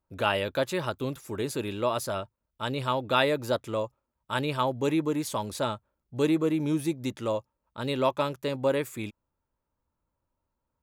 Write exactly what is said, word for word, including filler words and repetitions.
गायकाचे हातूंत फुडें सरिल्लों आसा आनी हांव गायक जातलों आनी हांव बरीं बरीं सोंग्सां, बरी बरी म्युजीक दितलों आनी लोकांक तें बरें फील